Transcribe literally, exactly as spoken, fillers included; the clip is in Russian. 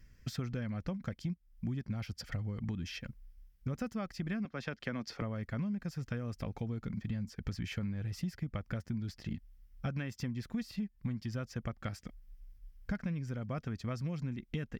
рассуждаем о том, каким будет наше цифровое будущее. двадцатого октября на площадке ОНО «Цифровая экономика» состоялась толковая конференция, посвященная российской подкаст-индустрии. Одна из тем дискуссий — монетизация подкастов. Как на них зарабатывать, возможно ли это